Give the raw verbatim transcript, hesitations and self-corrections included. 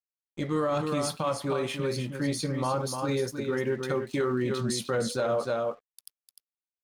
Ibaraki's population is increasing modestly as the greater Tokyo region spreads out.